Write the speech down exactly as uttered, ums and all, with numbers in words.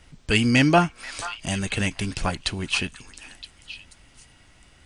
beam member and the connecting plate to which it